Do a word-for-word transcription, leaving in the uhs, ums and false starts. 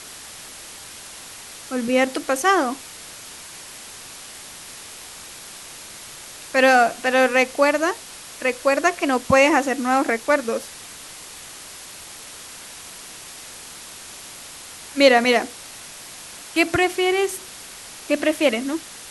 Olvidar tu pasado. Pero, pero recuerda, recuerda que no puedes hacer nuevos recuerdos. Mira, mira. ¿Qué prefieres? ¿Qué prefieres, no?